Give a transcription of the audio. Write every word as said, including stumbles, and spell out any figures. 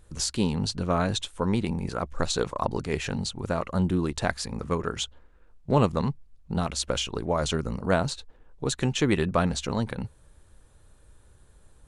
the schemes devised for meeting these oppressive obligations without unduly taxing the voters. One of them, not especially wiser than the rest, was contributed by Mister Lincoln.